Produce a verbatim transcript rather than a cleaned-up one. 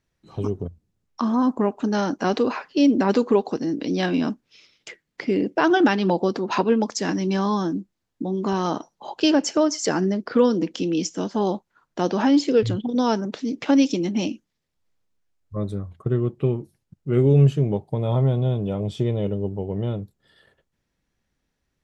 가지고요. 아, 그렇구나. 나도 하긴, 나도 그렇거든. 왜냐하면 그 빵을 많이 먹어도 밥을 먹지 않으면 뭔가 허기가 채워지지 않는 그런 느낌이 있어서 나도 한식을 좀 선호하는 편- 편이기는 해. 맞아. 그리고 또 외국 음식 먹거나 하면은 양식이나 이런 거 먹으면